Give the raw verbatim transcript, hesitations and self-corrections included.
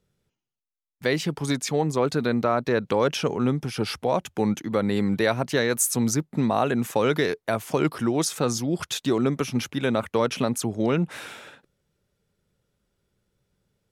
Welche Position sollte denn da der Deutsche Olympische Sportbund übernehmen? Der hat ja jetzt zum siebten Mal in Folge erfolglos versucht, die Olympischen Spiele nach Deutschland zu holen.